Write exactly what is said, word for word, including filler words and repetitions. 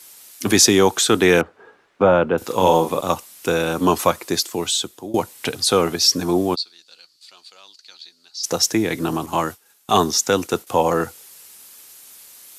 Vi ser också det värdet av att eh, man faktiskt får support, en servicenivå och så vidare. Framförallt kanske i nästa steg när man har anställt ett par